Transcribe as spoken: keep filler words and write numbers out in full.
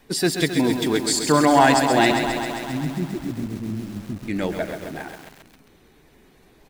Statistic move to externalize blank. You know better than that.